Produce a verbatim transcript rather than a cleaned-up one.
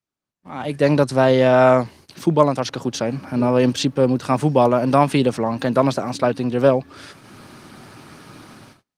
Ah, ik denk dat wij uh, voetballend hartstikke goed zijn. En dat we in principe moeten gaan voetballen en dan via de flank. En dan is de aansluiting er wel.